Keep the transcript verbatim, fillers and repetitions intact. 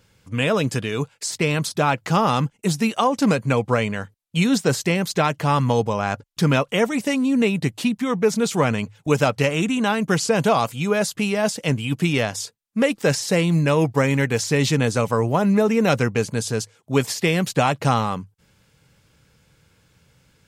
Mailing to do, Stamps dot com is the ultimate no-brainer. Use the Stamps dot com mobile app to mail everything you need to keep your business running with up to eighty-nine percent off U S P S and U P S. Make the same no-brainer decision as over one million other businesses with Stamps dot com.